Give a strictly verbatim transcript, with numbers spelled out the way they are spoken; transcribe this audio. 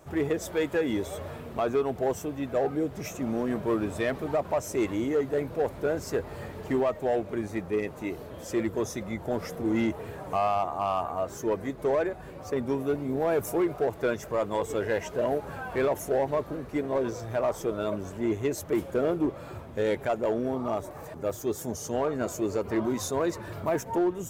Respeita isso, mas eu não posso de dar o meu testemunho, por exemplo, da parceria e da importância que o atual presidente, se ele conseguir construir a, a, a sua vitória, sem dúvida nenhuma, foi importante para a nossa gestão, pela forma com que nós relacionamos, de respeitando é, cada um nas, das suas funções, nas suas atribuições, mas todos